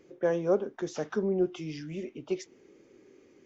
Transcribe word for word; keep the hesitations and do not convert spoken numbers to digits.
période que sa communauté juive est exterminée.